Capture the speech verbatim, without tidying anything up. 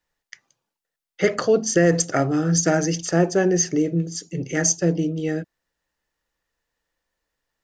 Heckroth selbst aber sah sich Zeit seines Lebens in erster Linie